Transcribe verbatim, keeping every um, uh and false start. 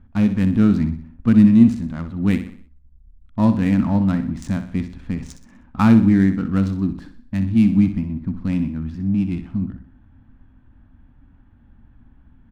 I had been dozing, but in an instant I was awake. All day and all night we sat face to face, I weary but resolute, and he weeping and complaining of his immediate hunger.